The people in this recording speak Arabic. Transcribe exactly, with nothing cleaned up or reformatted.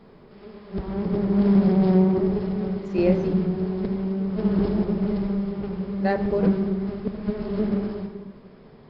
سياسي، لاعب كورة.